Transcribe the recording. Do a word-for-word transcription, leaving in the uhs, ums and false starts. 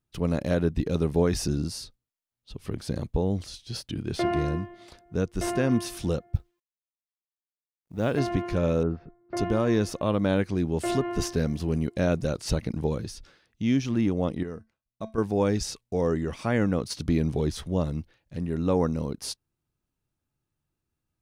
So when I added the other voices, so for example, let's just do this again, that the stems flip. That is because Sibelius automatically will flip the stems when you add that second voice. Usually you want your upper voice or your higher notes to be in voice one and your lower notes